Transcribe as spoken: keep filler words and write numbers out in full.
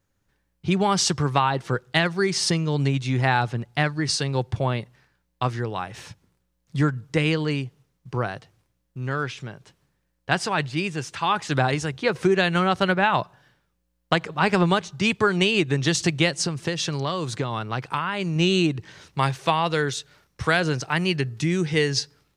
He wants to provide for every single need you have in every single point of your life. Your daily bread, nourishment. That's why Jesus talks about it. He's like, you have food I know nothing about. Like, I have a much deeper need than just to get some fish and loaves going. Like, I need my Father's presence. I need to do his